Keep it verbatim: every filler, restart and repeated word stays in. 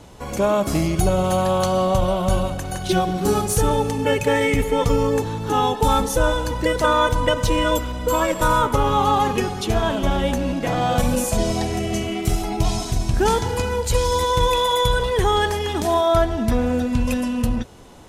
Ca Tỳ La trầm hương sông nơi cây phượng ưu, hào quang dâng tiêu tan đâm chiếu, cõi ta bà được Cha lành đàn sinh. Khắp chốn hân hoan mừng